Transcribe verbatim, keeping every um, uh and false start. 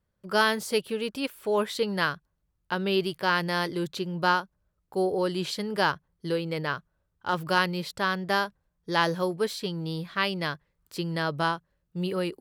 ꯑꯐꯒꯥꯟ security ꯐꯣꯔꯁꯁꯤꯡꯅ ꯑꯃꯦꯔꯤꯀꯥꯅ ꯂꯨꯆꯤꯡꯕ ꯀꯣꯑꯣꯂꯤꯁꯟꯒ ꯂꯣꯏꯅꯅ ꯑꯐꯒꯥꯅꯤꯁꯇꯥꯟꯗ ꯂꯥꯜꯍꯧꯕꯁꯤꯡꯅꯤ ꯍꯥꯏꯅ ꯆꯤꯡꯅꯕ ꯃꯤꯑꯣꯏ